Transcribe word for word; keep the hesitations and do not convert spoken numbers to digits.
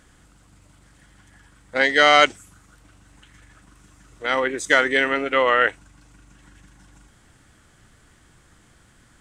Thank God. Now we just got to get him in the door.